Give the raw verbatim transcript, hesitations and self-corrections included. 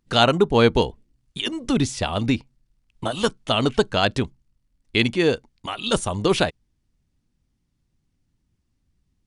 Current പോയപ്പോ എന്തൊരു ശാന്തി, നല്ല തണുത്ത കാറ്റും. എനിക്ക് നല്ല സന്തോഷായി.